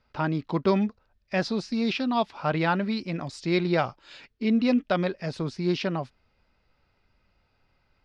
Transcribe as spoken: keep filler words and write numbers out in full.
थानी कुटुंब, association of Haryanvi in Australia, Indian Tamil association of